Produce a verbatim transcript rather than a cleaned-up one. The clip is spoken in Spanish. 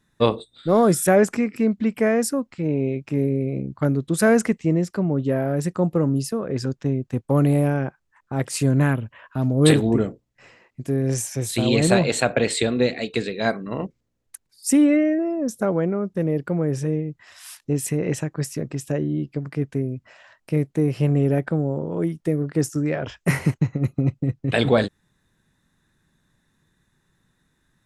Dos. No, ¿y sabes qué, qué implica eso? Que, que cuando tú sabes que tienes como ya ese compromiso, eso te, te pone a, a accionar, a moverte. Seguro. Entonces está Sí, esa, bueno. esa presión de hay que llegar, ¿no? Sí, eh, está bueno tener como ese, ese, esa cuestión que está ahí, como que te, que te genera como, hoy tengo que estudiar. Tal cual.